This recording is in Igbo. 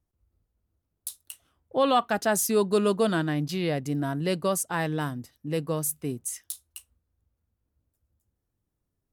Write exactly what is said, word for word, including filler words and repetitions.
Ụlọ kachasị ogologo na Naịjirịa dị na Lagos Island, Lagos Steeti.